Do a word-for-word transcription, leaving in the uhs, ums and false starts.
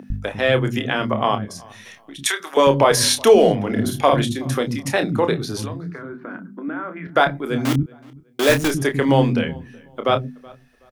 The Hare with the Amber Eyes, which took the world by storm when it was published in twenty ten. God, it was as long ago as that. Well, now he's back with a new Letters to Commando about